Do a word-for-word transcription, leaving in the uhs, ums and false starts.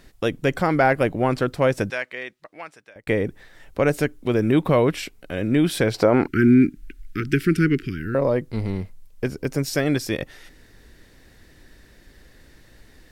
like they come back like once or twice a decade, once a decade, but it's a, with a new coach, a new system, and a different type of player. Like mm-hmm. it's it's insane to see.